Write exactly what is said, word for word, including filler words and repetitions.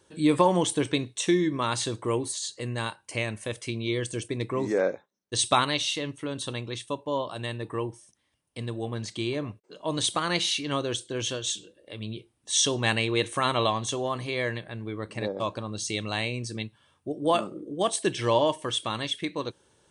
You've almost, there's been two massive growths in that ten, fifteen years. There's been the growth, yeah. the Spanish influence on English football, and then the growth in the women's game. On the Spanish, you know, there's, there's a, I mean, so many. We had Fran Alonso on here, and, and we were kind of yeah. talking on the same lines. I mean, what, what what's the draw for Spanish people to